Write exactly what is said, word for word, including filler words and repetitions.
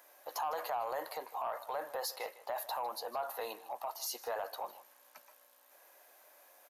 Metallica, Linkin Park, Limp Bizkit, Deftones et Mudvayne ont participé à la tournée.